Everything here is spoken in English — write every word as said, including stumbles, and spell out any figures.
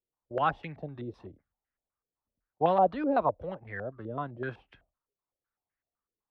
Washington, D C Well, I do have a point here beyond just